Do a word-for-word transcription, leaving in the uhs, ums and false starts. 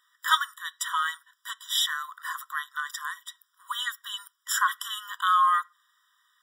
Come in good time, pick a show and have a great night out. We have been tracking our